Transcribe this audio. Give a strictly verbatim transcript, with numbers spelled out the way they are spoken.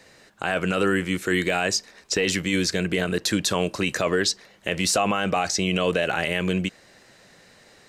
I have another review for you guys. Today's review is going to be on the two-tone cleat covers. And if you saw my unboxing, you know that I am going to be